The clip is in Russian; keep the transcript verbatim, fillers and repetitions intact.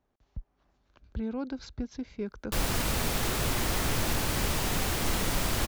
природа в спецэффектах